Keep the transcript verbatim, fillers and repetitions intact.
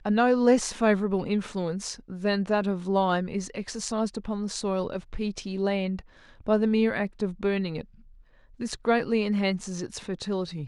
A no less favourable influence than that of lime is exercised upon the soil of peaty land by the mere act of burning it. This greatly enhances its fertility.